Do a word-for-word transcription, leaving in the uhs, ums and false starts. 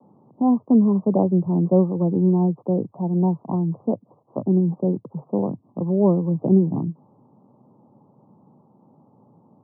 Asked him half a dozen times over whether the United States had enough armed ships for any state of sort of war with anyone.